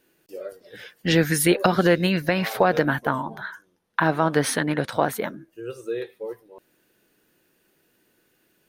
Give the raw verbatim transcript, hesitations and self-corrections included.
Je vous ai ordonné vingt fois de m'attendre, avant de sonner le troisième.